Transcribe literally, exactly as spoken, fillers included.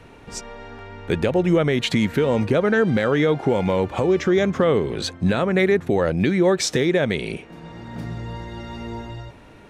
The W M H T film Governor Mario Cuomo Poetry and Prose, nominated for a New York State Emmy.